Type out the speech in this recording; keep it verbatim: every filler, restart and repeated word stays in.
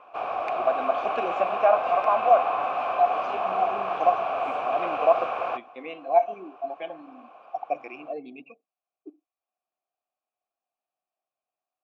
وبدل ما تحط الانسان فيه تعرف تحركه عن بعد. شايف ان هو عامل متراقب عامل متراقب في جميع النواحي، وانا فعلا من اكبر كارهين انمي ميكا.